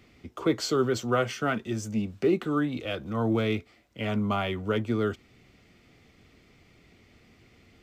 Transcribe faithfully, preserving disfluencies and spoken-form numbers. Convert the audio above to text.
A quick service restaurant is the Bakery at Norway, and my regular